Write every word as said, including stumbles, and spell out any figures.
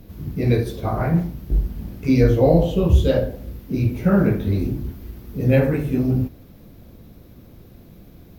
in its time, he has also set eternity in every human